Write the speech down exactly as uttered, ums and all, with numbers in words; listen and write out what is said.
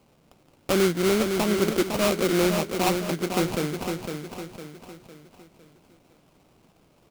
Any dealings come to the picture, it may have caused implications.